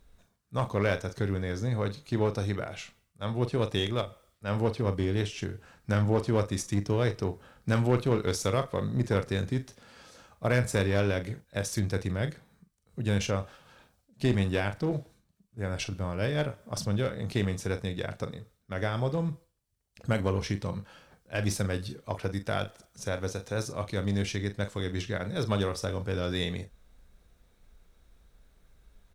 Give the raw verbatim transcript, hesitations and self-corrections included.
Na, akkor lehetett körülnézni, hogy ki volt a hibás. Nem volt jó a tégla? Nem volt jó a béléscső? Nem volt jó a tisztítóajtó? Nem volt jól összerakva? Mi történt itt? A rendszer jelleg ezt szünteti meg, ugyanis a kéménygyártó, ilyen esetben a Leyer, azt mondja, én kéményt szeretnék gyártani. Megálmodom, megvalósítom, elviszem egy akkreditált szervezethez, aki a minőségét meg fogja vizsgálni. Ez Magyarországon például az é em i.